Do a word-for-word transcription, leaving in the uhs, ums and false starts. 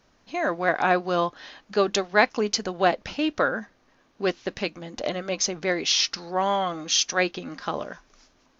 here, where I will go directly to the wet paper with the pigment, and it makes a very strong, striking color.